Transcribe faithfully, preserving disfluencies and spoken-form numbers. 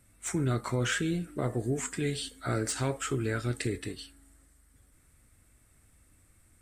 Funakoshi war beruflich als Hauptschullehrer tätig.